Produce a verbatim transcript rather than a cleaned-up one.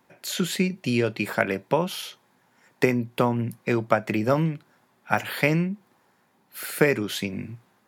susi dioti halepos, tenton eupatridon argen ferusin.